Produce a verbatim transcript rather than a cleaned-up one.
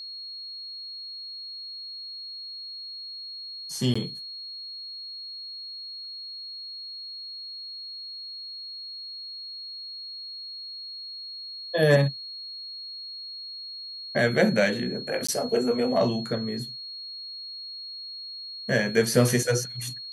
Sim. É, é verdade. Deve ser uma coisa meio maluca mesmo. É, deve ser uma sensação.